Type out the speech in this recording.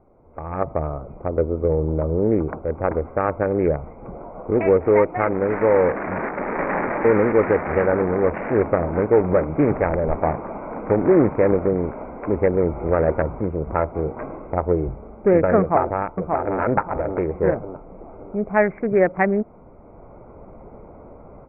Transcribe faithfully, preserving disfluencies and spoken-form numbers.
打靶它的这种能力和它的杀伤力啊，如果说它能够都能够在比赛当中能够释放，能够稳定下来的话，从目前的这种目前这种情况来看，技术它是它会对更好更好难打的，这个是，因为它是世界排名。